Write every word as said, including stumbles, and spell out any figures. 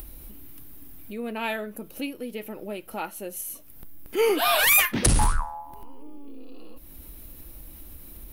You and I are in completely different weight classes.